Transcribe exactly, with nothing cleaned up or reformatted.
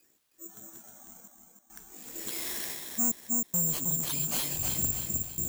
Не смотрите.